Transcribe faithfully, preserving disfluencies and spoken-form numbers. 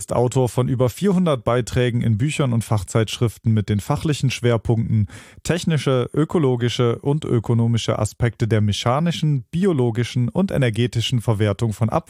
ist Autor von über vierhundert Beiträgen in Büchern und Fachzeitschriften mit den fachlichen Schwerpunkten technische, ökologische und ökonomische Aspekte der mechanischen, biologischen und energetischen Verwertung von Abfällen